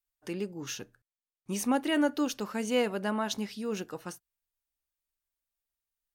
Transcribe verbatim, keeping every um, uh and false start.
и лягушек. Несмотря на то, что хозяева домашних ежиков